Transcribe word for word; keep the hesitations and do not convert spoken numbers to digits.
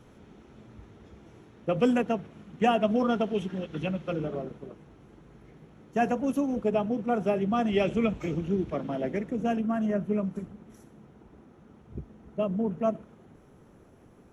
د بل نه بیا د مور نه تاسو کوم د جنت په دروازه خلاص چا تاسو کو کدا مور پر ظالمان یا ظلم کوي حضور فرمایله اگر که ظالمان یا ظلم کوي دا مور پر